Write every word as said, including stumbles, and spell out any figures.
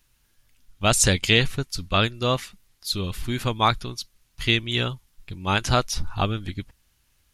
Was Herr Graefe zu Baringdorf zur Frühvermarktungsprämie gemeint hat, haben wir geprüft.